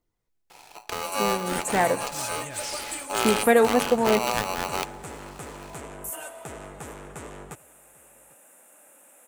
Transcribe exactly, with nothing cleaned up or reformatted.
Mm, claro. Sí, pero pues como